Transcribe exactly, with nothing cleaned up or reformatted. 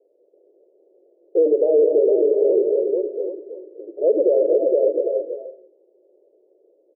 And the Bible says, because of that,